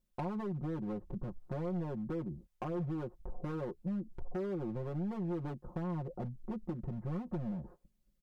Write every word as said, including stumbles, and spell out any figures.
All they did was to perform their duty, arduous toil, eat poorly, they were miserably clad, addicted to drunkenness.